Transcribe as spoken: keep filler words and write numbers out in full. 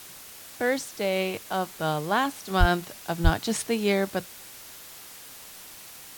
first day of the last month of not just the year, but